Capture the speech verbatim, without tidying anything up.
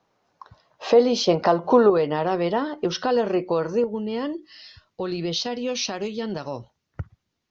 Felixen kalkuluen arabera, Euskal Herriko erdigunean Olibesario saroian dago.